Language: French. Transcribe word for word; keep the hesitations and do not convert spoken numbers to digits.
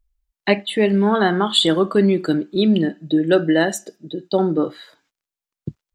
Actuellement, la marche est reconnue comme hymne de l'oblast de Tambov.